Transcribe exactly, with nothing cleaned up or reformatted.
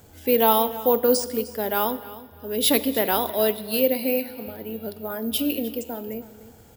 फिरा, photos click करा हमेशा की तरह। और ये रहे हमारी भगवान जी, इनके सामने